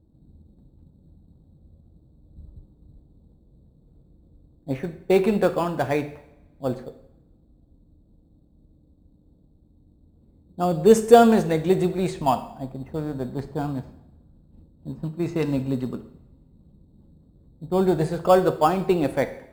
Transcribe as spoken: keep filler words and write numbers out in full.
I should take into account the height also. Now this term is negligibly small. I can show you that this term is, I can simply say negligible. I told you this is called the Poynting effect.